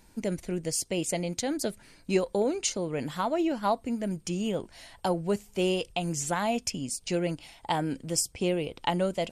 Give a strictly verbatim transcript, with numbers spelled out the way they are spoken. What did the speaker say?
them through the space. And in terms of your own children, how are you helping them deal uh, with their anxieties during um, this period? I know that